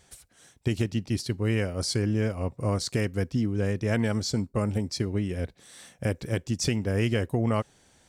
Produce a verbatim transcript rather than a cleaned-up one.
det kan de distribuere og sælge og, og skabe værdi ud af. Det er nærmest sådan en bundling-teori, at, at, at de ting, der ikke er gode nok,